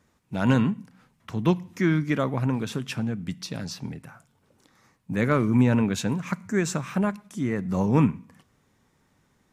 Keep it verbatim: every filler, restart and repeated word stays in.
나는 도덕교육이라고 하는 것을 전혀 믿지 않습니다. 내가 의미하는 것은 학교에서 한 학기에 넣은